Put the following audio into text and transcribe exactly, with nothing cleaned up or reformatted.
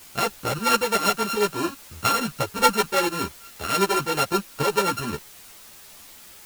ఆ కర్ణాటక ఆకర్షణకు దారి తప్పుగా చెప్పాలని స్థానికులపై నాకు కోపం వచ్చింది.